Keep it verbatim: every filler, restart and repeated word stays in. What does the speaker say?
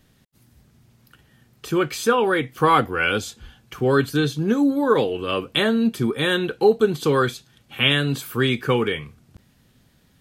To accelerate progress towards this new world of end-to-end open source hands-free coding.